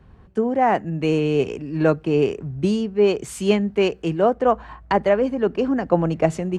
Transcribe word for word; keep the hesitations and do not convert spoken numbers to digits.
lectura de lo que vive, siente el otro a través de lo que es una comunicación